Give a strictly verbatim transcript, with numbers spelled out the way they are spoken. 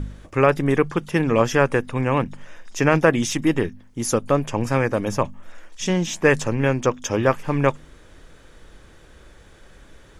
블라디미르 푸틴 러시아 대통령은 지난달 이십일일 있었던 정상회담에서 신시대 전면적 전략협력